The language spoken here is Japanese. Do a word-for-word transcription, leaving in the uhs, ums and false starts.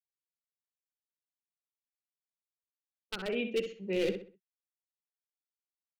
あ、いいですね。